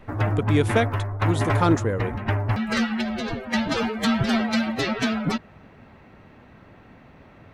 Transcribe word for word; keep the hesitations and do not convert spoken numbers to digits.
but the effect was the contrary.